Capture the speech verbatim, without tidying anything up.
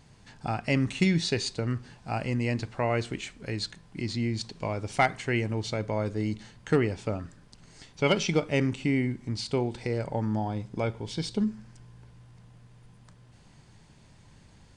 Uh, M Q system uh, in the enterprise, which is, is used by the factory and also by the courier firm. So I've actually got M Q installed here on my local system.